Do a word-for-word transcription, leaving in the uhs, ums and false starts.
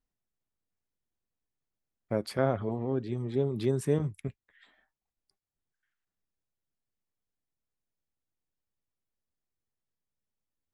अच्छा, हो हो जिम जिम जिम सिम।